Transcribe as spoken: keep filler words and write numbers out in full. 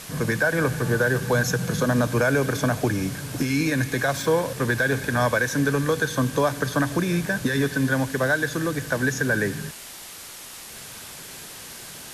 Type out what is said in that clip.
Propietarios, los propietarios pueden ser personas naturales o personas jurídicas. Y en este caso, propietarios que nos aparecen de los lotes son todas personas jurídicas y a ellos tendremos que pagarles, eso es lo que establece la ley.